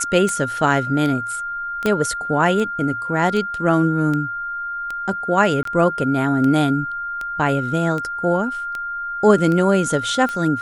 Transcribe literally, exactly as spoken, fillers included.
space of five minutes, there was quiet in the crowded throne room, a quiet broken now and then by a veiled cough or the noise of shuffling